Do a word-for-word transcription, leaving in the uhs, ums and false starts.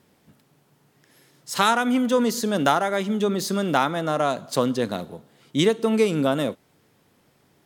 사람 힘 좀 있으면, 나라가 힘 좀 있으면 남의 나라 전쟁하고 이랬던 게 인간의